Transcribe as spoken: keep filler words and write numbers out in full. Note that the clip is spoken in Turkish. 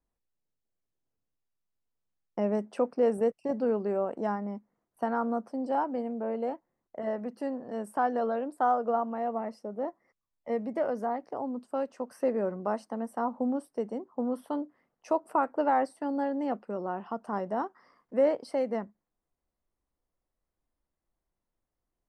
Evet, çok lezzetli duyuluyor. Yani sen anlatınca benim böyle e, bütün e, salyalarım salgılanmaya başladı. E, bir de özellikle o mutfağı çok seviyorum. Başta mesela humus dedin. Humusun çok farklı versiyonlarını yapıyorlar Hatay'da ve şeyde